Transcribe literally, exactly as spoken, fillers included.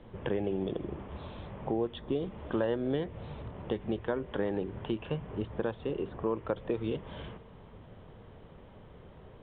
Training minimum, coach के claim में technical training. ठीक है, इस तरह से स्क्रॉल करते हुए